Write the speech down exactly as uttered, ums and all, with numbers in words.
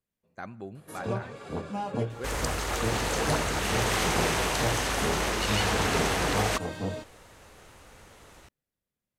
tám bốn ba tám.